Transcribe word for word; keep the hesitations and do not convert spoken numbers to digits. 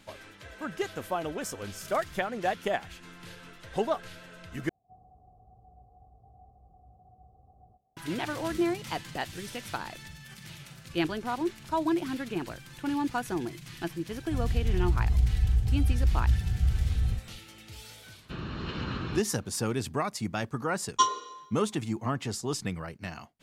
Forget the final whistle and start counting that cash. Hold up. You could never ordinary at Bet three sixty-five. Gambling problem? Call one eight hundred gambler. twenty-one plus only. Must be physically located in Ohio. T and C's apply. This episode is brought to you by Progressive. Most of you aren't just listening right now.